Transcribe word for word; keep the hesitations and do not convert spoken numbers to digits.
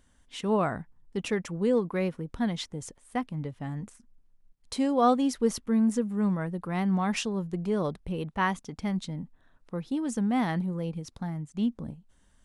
Sure, the church will gravely punish this second offense. To all these whisperings of rumor the Grand Marshal of the Guild paid fast attention, for he was a man who laid his plans deeply.